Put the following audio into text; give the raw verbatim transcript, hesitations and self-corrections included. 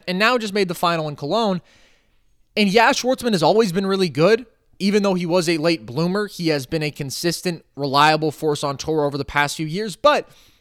and now just made the final in Cologne. And yeah, Schwartzman has always been really good. Even though he was a late bloomer, he has been a consistent, reliable force on tour over the past few years. But